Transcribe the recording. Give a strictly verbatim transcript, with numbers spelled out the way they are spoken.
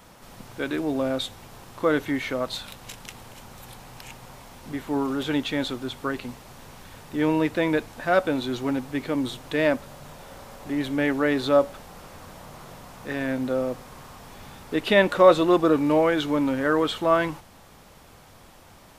that it will last quite a few shots before there's any chance of this breaking. The only thing that happens is when it becomes damp, these may raise up, and uh, it can cause a little bit of noise when the arrow is flying.